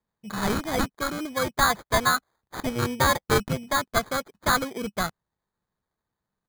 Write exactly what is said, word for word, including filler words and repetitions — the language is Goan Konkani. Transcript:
घाई घाई करून वयता आसतना सिलिंडर एक एकदां तसोच चालू उरता.